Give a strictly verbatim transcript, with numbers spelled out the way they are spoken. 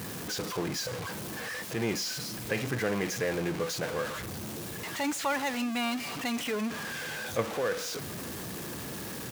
of policing. Denise, thank you for joining me today on the New Books Network. Thanks for having me. Thank you. Of course.